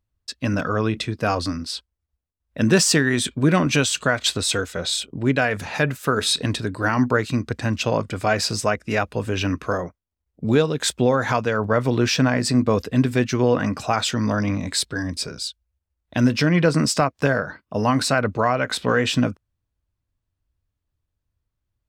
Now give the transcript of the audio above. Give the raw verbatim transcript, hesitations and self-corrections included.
in the early two thousands. In this series, we don't just scratch the surface, we dive headfirst into the groundbreaking potential of devices like the Apple Vision Pro. We'll explore how they're revolutionizing both individual and classroom learning experiences. And the journey doesn't stop there. Alongside a broad exploration of